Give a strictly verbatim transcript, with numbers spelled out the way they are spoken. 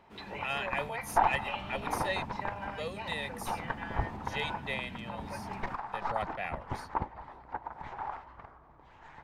Uh, I would I, I would say Bo Nix, Jaden Daniels, and Brock Bowers.